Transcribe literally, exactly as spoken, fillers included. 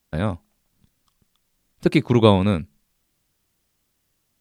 특히 구르가오는